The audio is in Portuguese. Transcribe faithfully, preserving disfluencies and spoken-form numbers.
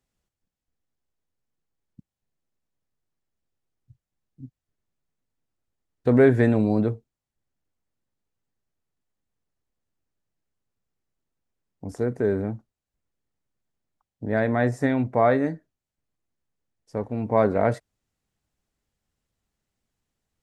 Sobreviver no mundo, com certeza. E aí, mais sem um pai, né? Só com um padrasto.